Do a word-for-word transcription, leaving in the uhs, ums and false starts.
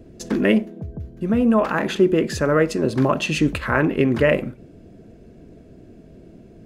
Instantly, you may not actually be accelerating as much as you can in game.